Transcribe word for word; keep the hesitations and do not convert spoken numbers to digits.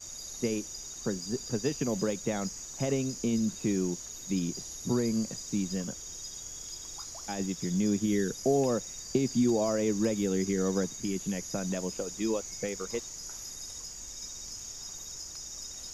state positional breakdown heading into the spring season. Guys, if you're new here or if you are a regular here over at the P H N X Sun Devil Show, do us a favor, hit